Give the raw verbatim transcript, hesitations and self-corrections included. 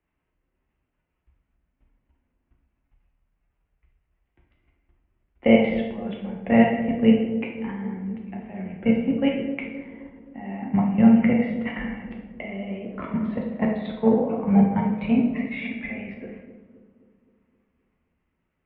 This was my birthday week and a very busy week. Uh, my youngest had a concert at school on the nineteenth. She plays the